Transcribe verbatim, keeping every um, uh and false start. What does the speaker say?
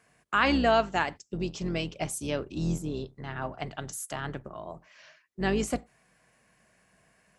I love that we can make S E O easy now and understandable. Now, you said